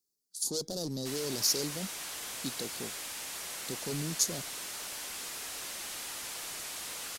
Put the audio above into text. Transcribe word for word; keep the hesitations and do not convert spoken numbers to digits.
Fue para el medio de la selva y tocó, tocó mucho a